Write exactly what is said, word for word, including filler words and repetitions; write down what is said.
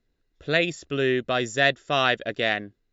Place Blue by Z five again.